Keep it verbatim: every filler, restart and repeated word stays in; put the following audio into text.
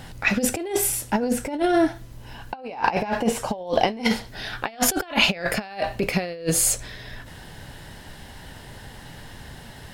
I was gonna, I was gonna, oh yeah, I got this cold, and then I also got a haircut because